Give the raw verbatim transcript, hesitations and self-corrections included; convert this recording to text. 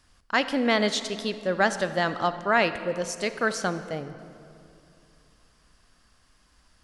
I can manage to keep the rest of them upright with a stick or something.